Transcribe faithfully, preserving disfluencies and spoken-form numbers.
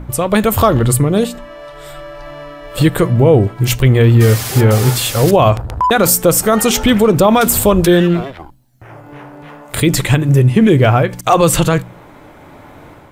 So, aber hinterfragen wir das mal nicht. Wir können... Wow, wir springen ja hier, hier richtig... Aua. Ja, das, das ganze Spiel wurde damals von den Kritikern in den Himmel gehypt. Aber es hat halt